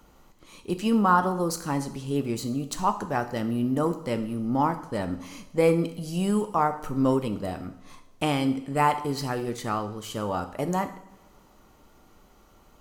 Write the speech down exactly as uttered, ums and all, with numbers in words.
If you model those kinds of behaviors and you talk about them, you note them, you mark them, then you are promoting them. And that is how your child will show up. And that